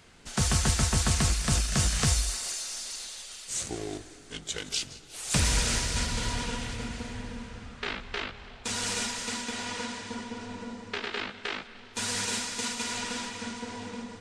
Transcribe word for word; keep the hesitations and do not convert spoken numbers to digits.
Full intention.